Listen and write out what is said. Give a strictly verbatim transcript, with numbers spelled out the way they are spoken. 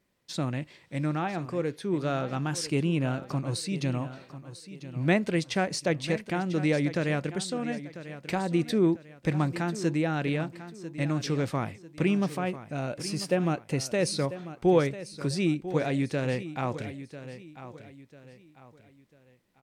e non hai ancora tu la, la mascherina con ossigeno, mentre stai cercando di aiutare altre persone, cadi tu per mancanza di aria e non ce la fai. Prima fai uh, sistema te stesso, poi così puoi aiutare altri.